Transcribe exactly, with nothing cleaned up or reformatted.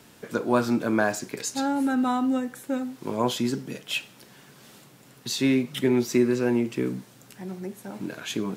that wasn't a masochist. Oh, my mom likes them. Well, she's a bitch. Is she gonna see this on YouTube? I don't think so. No, she won't.